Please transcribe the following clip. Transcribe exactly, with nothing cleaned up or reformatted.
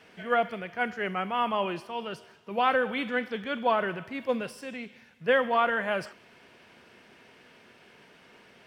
grew up in the country, and my mom always told us, the water, we drink the good water. The people in the city, their water has